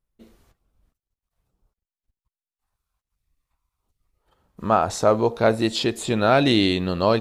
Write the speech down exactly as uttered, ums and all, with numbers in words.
Ma salvo casi eccezionali non ho